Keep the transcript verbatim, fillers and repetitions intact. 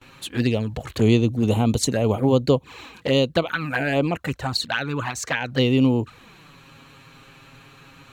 Sacuudiga ama boqortooyada guud ahaanba sida ay wax u wado ee dabcan markay taas dhacday waxa iska cadeeyay inuu